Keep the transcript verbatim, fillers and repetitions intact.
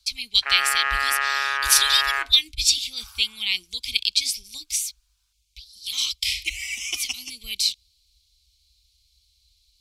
to me what they said, because it's not even one particular thing. When I look at it, it just looks yuck. It's the only word to